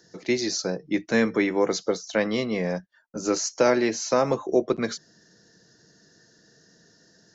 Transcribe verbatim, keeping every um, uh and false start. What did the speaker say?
кризиса и темпы его распространения застали самых опытных